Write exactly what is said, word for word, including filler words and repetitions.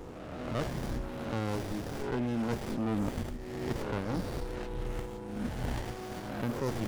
but uh, the training maximum uh, and for the